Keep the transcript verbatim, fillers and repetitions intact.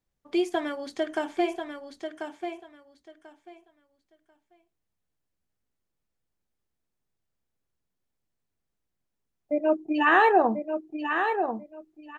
Autista, me gusta el café, autista, me gusta el café, autista, me gusta el café, autista, me gusta el café. Pero claro, pero claro, pero claro.